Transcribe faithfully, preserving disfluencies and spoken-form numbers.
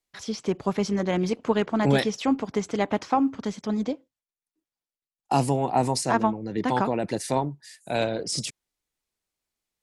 artistes et professionnels de la musique pour répondre à tes ouais. questions, pour tester la plateforme, pour tester ton idée? Avant, avant ça, avant. Même, on n'avait pas encore la plateforme. Euh, si tu